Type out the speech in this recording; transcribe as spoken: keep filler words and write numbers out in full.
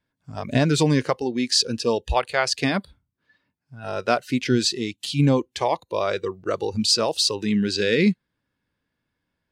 Um, and there's only a couple of weeks until Podcast Camp. Uh, that features a keynote talk by the rebel himself, Salim Rezaei.